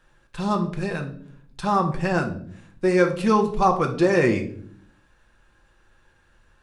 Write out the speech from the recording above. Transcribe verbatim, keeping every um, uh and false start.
Tom Pen, Tom Pen, they have killed Papa Day.